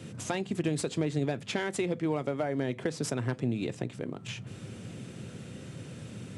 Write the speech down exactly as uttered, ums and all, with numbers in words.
Thank you for doing such an amazing event for charity. Hope you all have a very Merry Christmas and a Happy New Year. Thank you very much.